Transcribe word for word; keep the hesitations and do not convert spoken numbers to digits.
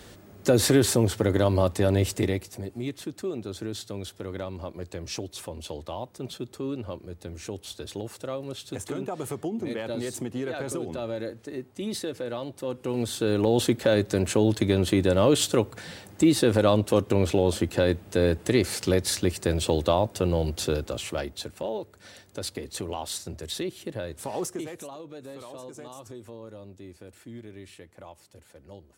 Das Rüstungsprogramm hat ja nicht direkt mit mir zu tun. Das Rüstungsprogramm hat mit dem Schutz von Soldaten zu tun, hat mit dem Schutz des Luftraumes zu es tun. Es könnte aber verbunden mit werden das, jetzt mit Ihrer ja, Person. Gut, aber diese Verantwortungslosigkeit, entschuldigen Sie den Ausdruck, diese Verantwortungslosigkeit äh, trifft letztlich den Soldaten und äh, das Schweizer Volk. Das geht zu Lasten der Sicherheit. Ich glaube deshalb nach wie vor an die verführerische Kraft der Vernunft.